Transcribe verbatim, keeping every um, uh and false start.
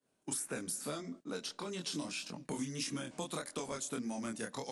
ustępstwem, lecz koniecznością. Powinniśmy potraktować ten moment jako